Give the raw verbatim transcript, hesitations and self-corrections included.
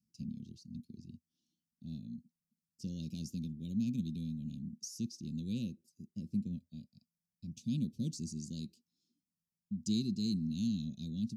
ten years or something crazy. Um, so like I was thinking, what am I going to be doing when I'm sixty? And the way I, I think I'm, I, I'm trying to approach this is like day to day now, I want to